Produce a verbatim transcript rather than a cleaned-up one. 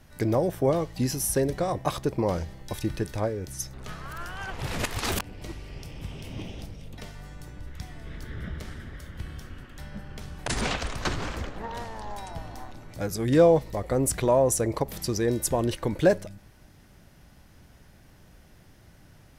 Genau vorher diese Szene gab. Achtet mal auf die Details. Also hier war ganz klar sein Kopf zu sehen, zwar nicht komplett,